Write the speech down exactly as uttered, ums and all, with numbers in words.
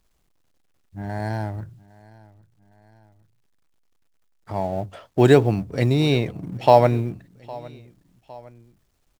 อ่าอ๋อโอ้เดี๋ยวผมไอ้นี่พอมันพอมัน